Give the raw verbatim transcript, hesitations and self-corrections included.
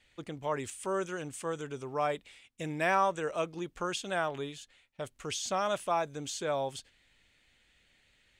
Republican Party further and further to the right, and now their ugly personalities have personified themselves